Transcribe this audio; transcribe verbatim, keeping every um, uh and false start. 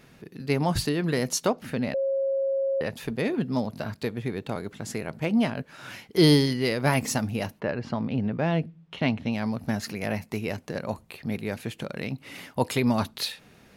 Det måste ju bli ett stopp för det. Ett förbud mot att överhuvudtaget placera pengar i verksamheter som innebär kränkningar mot mänskliga rättigheter och miljöförstöring och klimat